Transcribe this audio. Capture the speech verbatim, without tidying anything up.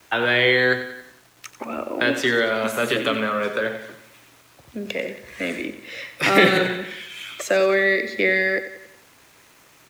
Hi there. Whoa. That's your uh, that's your thumbnail right there. Okay, maybe. Um, so we're here